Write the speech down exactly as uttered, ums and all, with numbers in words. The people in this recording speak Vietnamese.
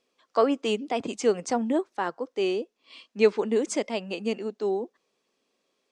có uy tín tại thị trường trong nước và quốc tế. Nhiều phụ nữ trở thành nghệ nhân ưu tú.